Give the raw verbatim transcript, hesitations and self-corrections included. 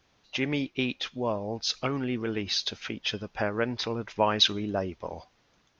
Jimmy Eat World's only release to feature the Parental Advisory label.